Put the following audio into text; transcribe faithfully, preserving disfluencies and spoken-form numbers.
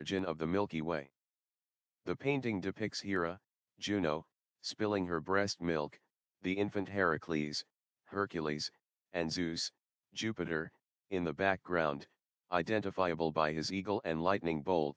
origin of the Milky Way. The painting depicts Hera, Juno, spilling her breast milk, the infant Heracles, Hercules, and Zeus, Jupiter, in the background, identifiable by his eagle and lightning bolt.